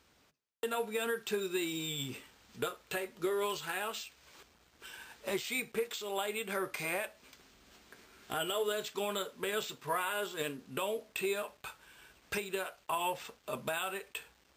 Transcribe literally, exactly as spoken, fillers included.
Went over yonder to the duct tape girl's house, and she pixelated her cat. I know that's going to be a surprise, and don't tip PETA off about it.